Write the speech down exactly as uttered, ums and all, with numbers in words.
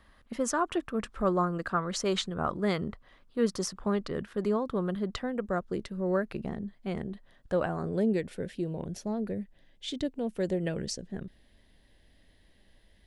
If his object were to prolong the conversation about Lind, he was disappointed, for the old woman had turned abruptly to her work again, and, though Alan lingered for a few moments longer, she took no further notice of him.